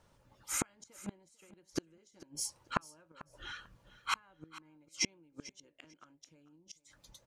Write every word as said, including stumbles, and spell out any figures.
French administrative divisions, however, have remained extremely rigid and unchanged.